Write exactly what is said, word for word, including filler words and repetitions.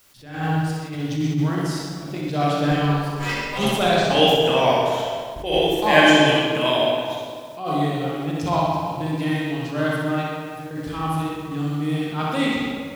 Downs and Judy Brents. I think Josh Downs. He flashed both dogs. Both absolute dogs. Oh yeah, I mean, they talked a big game on draft night. Very confident young men. I think